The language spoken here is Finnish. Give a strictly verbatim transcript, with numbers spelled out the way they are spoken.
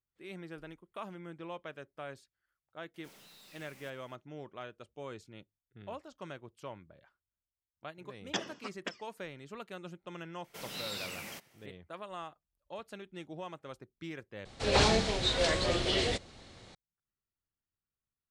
ihmisiltä niin kuin kahvimyynti lopetettaisiin, kaikki energiajuomat muut laitettaisiin pois, niin hmm. oltaisiko me kuin zombeja? Vai niin kuin, niin. minkä takia sitä kofeiiniä? Sullakin on tossa nyt tommonen nokko pöydällä. Niin. Niin, tavallaan, oot sä nyt niin kuin huomattavasti pirteet?